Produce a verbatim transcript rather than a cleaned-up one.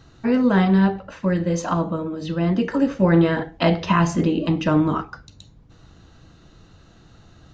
The lineup for this album was Randy California, Ed Cassidy, and John Locke.